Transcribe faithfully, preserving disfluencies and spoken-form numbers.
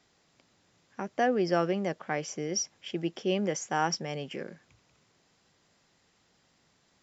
after resolving the crisis she became the star's manager